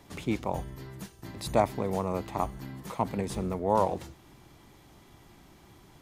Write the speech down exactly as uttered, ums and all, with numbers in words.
people. It's definitely one of the top companies in the world.